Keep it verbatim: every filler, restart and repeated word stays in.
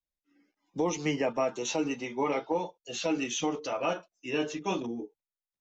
Bost mila bat esalditik gorako esaldi sorta bat idatziko dugu.